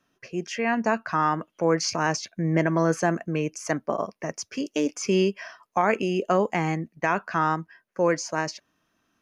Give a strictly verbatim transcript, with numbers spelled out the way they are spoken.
patreon.com forward slash minimalism made simple. That's P-A-T-R-E-O-N dot com forward slash